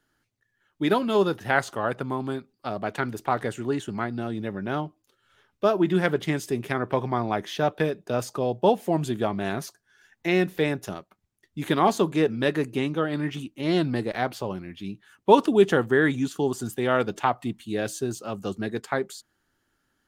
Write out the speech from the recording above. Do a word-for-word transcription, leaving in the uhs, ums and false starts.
We don't know that the tasks are at the moment. Uh, by the time this podcast released, we might know. You never know. But we do have a chance to encounter Pokemon like Shuppet, Duskull, both forms of Yamask, and Phantump. You can also get Mega Gengar energy and Mega Absol energy, both of which are very useful since they are the top D P Ss of those Mega types.